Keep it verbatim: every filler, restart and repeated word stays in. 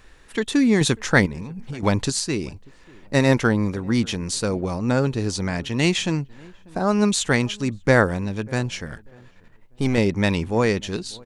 After two years of training, he went to sea, and entering the regions so well known to his imagination, found them strangely barren of adventure. He made many voyages,